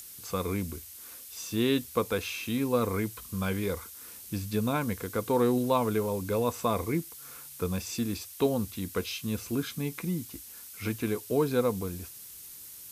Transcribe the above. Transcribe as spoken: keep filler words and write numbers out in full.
рыбы. Сеть потащила рыб наверх. Из динамика, который улавливал голоса рыб, доносились тонкие, почти неслышные крики. Жители озера были